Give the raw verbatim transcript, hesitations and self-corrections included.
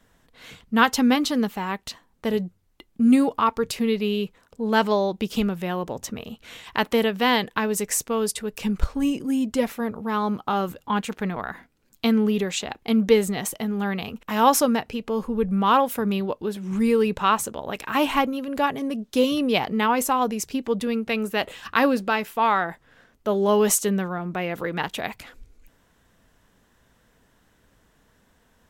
Not to mention the fact that a new opportunity level became available to me. At that event, I was exposed to a completely different realm of entrepreneur and leadership and business and learning. I also met people who would model for me what was really possible. Like, I hadn't even gotten in the game yet. Now I saw all these people doing things that I was by far the lowest in the room by every metric.